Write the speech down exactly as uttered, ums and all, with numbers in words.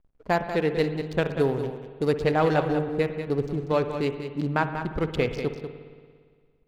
Carcere del Ciardone, dove c'è l'aula bunker dove si svolse il maxi processo.